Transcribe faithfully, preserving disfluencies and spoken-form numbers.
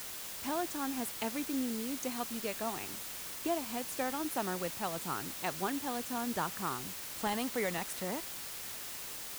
Peloton has everything you need to help you get going. Get a head start on summer with Peloton at one peloton dot com. Planning for your next trip?